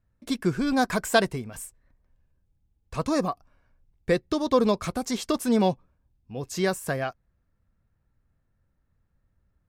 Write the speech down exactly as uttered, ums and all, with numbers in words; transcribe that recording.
工夫が隠されています。例えば、ペットボトルの形一つにも持ちやすさや